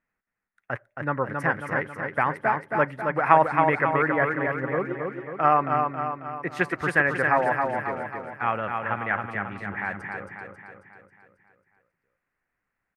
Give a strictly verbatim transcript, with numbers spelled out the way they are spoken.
A, a number of a attempts, number, right? Number, right? Bounce back, right? like like how often how, you make how, a birdie after making a bogey. Um, um, um, it's just a percentage of how often you do it out of how many opportunities you had to do it.